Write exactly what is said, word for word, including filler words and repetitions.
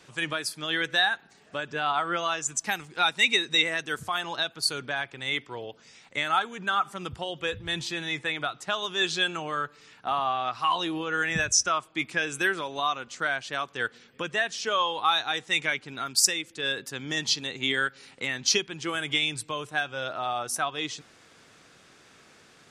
If anybody's familiar with that. But uh, I realized it's kind of, I think it, they had their final episode back in April. And I would not from the pulpit mention anything about television or uh, Hollywood or any of that stuff because there's a lot of trash out there. But that show, I, I think I can, I'm safe to, to mention it here. And Chip and Joanna Gaines both have a, a salvation.